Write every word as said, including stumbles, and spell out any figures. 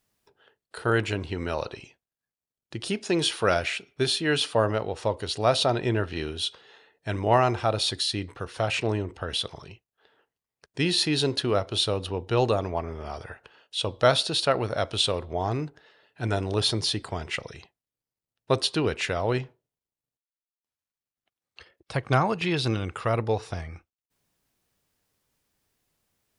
Courage and humility. To keep things fresh, this year's format will focus less on interviews and more on how to succeed professionally and personally. These Season two episodes will build on one another, so best to start with Episode one and then listen sequentially. Let's do it, shall we? Technology is an incredible thing.